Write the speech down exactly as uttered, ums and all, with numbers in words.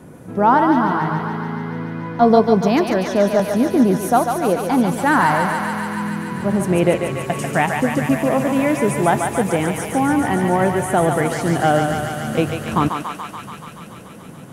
Broad and high. A local dancer shows us you can be sultry at any size. What has made it attractive to people over the years is less the dance form and more the celebration of a con